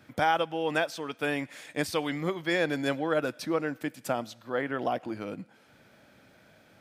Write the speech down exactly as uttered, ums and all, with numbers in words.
compatible and that sort of thing. And so we move in, and then we're at a two hundred fifty times greater likelihood